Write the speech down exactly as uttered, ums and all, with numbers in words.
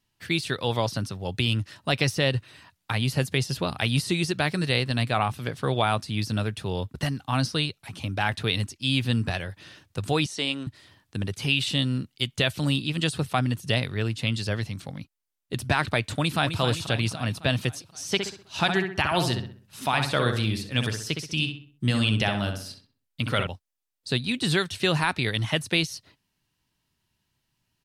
increase your overall sense of well-being. Like I said, I use Headspace as well. I used to use it back in the day. Then I got off of it for a while to use another tool. But then honestly, I came back to it and it's even better. The voicing, the meditation, it definitely, even just with five minutes a day, it really changes everything for me. It's backed by twenty-five published studies on its benefits, six hundred thousand five-star reviews, and over sixty million downloads. Incredible. So you deserve to feel happier, and Headspace